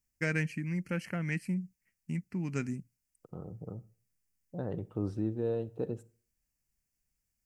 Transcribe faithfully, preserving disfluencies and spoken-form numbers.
garantido em praticamente em, em tudo ali. Aham. É, inclusive é interessante.